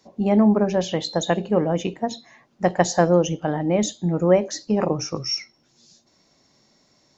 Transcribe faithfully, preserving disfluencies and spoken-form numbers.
Hi ha nombroses restes arqueològiques de caçadors i baleners noruecs i russos.